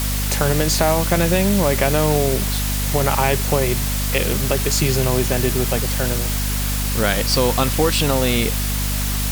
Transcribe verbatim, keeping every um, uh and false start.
tournament style kind of thing. Like I know when I played, it, like the season always ended with like a tournament. Right. So unfortunately,